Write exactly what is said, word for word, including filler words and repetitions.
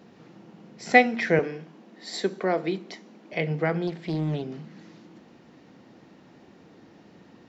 Centrum, Supravit and Remifemin.